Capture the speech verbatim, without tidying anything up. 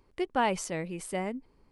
"Goodbye, sir," he said.